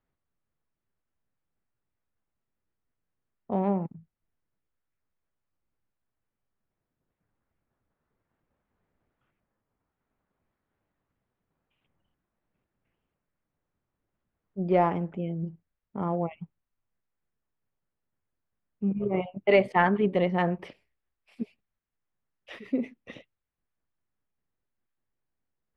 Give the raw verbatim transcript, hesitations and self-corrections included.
Oh, ya entiendo. Ah, bueno. Bueno, interesante, interesante.